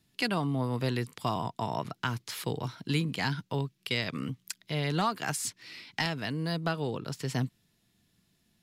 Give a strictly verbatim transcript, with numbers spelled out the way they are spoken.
De mår väldigt bra av att få ligga och eh, lagras. Även Barolos till exempel.